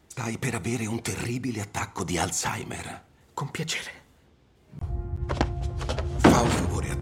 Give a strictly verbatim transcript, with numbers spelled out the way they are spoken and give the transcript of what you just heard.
Stai per avere un terribile attacco di Alzheimer. Con piacere. Fa un favore a